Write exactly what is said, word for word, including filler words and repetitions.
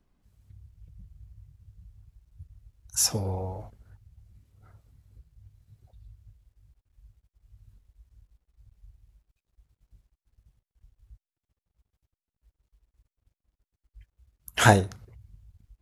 そう。はい。